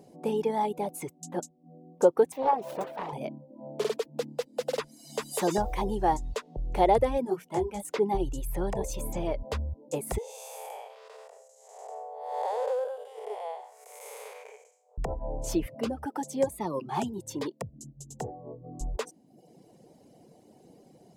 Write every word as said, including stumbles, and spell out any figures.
っている間ずっと心地よいソファーへ。その鍵は体への負担が少ない理想の姿勢 S。 至福の心地よさを毎日に。